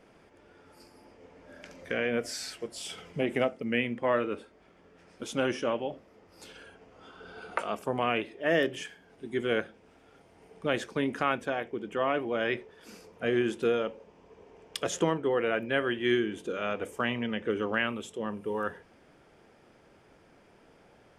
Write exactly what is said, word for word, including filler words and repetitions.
Okay, that's what's making up the main part of the, the snow shovel. Uh, for my edge, to give it a nice clean contact with the driveway, I used a, a storm door that I'd never used, uh, the framing that goes around the storm door.